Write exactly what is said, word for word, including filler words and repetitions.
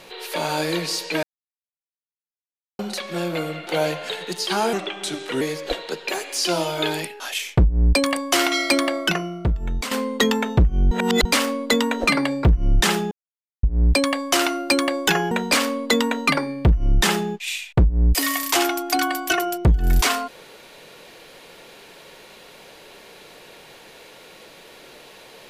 Fire spread my room bright. It's hard to breathe, but that's alright. Hush.